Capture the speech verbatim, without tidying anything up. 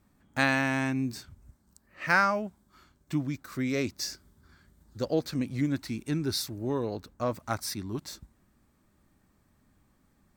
And how do we create the ultimate unity in this world of Atzilut?